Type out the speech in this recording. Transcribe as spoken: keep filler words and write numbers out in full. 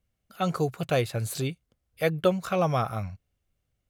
आंखौ फोथाय सानस्त्रि एकदम खालामा आं